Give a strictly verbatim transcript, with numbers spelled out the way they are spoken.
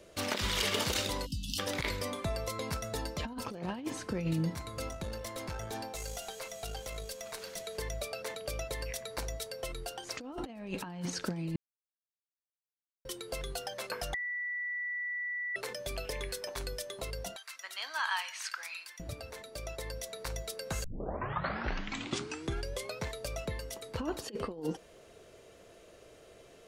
Chocolate ice cream. Strawberry ice cream. Vanilla ice cream. Popsicles.